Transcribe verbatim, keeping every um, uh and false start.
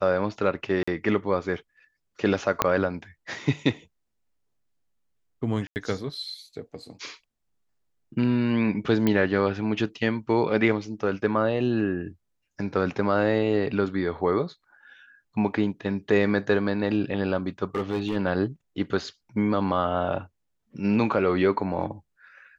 a demostrar que, que lo puedo hacer, que la saco adelante. ¿Cómo en qué casos te pasó? Mm, pues mira, yo hace mucho tiempo, eh, digamos, en todo el tema del, en todo el tema de los videojuegos, como que intenté meterme en el, en el ámbito profesional y pues mi mamá nunca lo vio como,